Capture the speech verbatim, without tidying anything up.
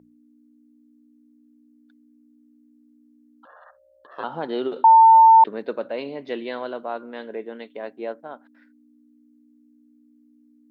हाँ हाँ जरूर। तुम्हें तो पता ही है जलियांवाला बाग में अंग्रेजों ने क्या किया था।